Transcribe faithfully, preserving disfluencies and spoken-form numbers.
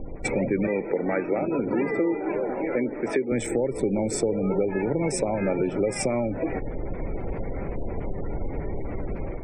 Continuo por mais anos, isso tem que ser um esforço não só no modelo de governação, na legislação,